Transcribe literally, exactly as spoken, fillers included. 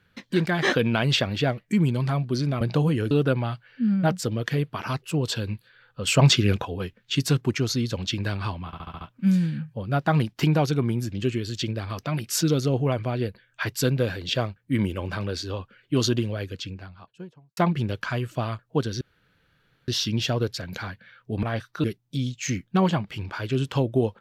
应该很难想象玉米浓汤不是拿人都会有喝的吗、嗯、那怎么可以把它做成呃双麒麟的口味？其实这不就是一种惊叹号吗？嗯，哦，那当你听到这个名字你就觉得是惊叹号，当你吃了之后忽然发现还真的很像玉米浓汤的时候，又是另外一个惊叹号。所以从商品的开发或者是行销的展开，我们来各个依据。那我想品牌就是透过